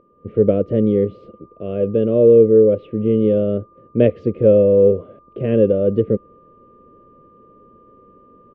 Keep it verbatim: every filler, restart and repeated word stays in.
for about ten years. Uh, I've been all over West Virginia, Mexico, Canada, different